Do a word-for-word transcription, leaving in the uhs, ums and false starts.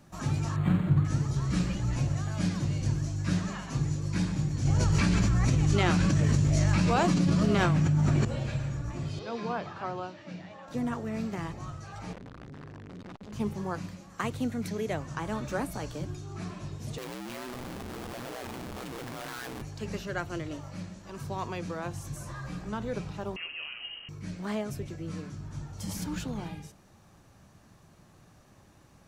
No. What? No. No what, Carla? You're not wearing that. I came from work. I came from Toledo. I don't dress like it. Take the shirt off underneath. And flaunt my breasts. I'm not here to peddle. Why else would you be here? To socialize.